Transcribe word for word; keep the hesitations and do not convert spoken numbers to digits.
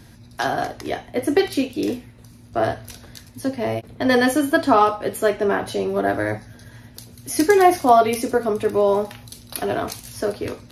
Uh, yeah, it's a bit cheeky, but it's okay. And then this is the top. It's like the matching whatever. Super nice quality, super comfortable. I don't know, so cute.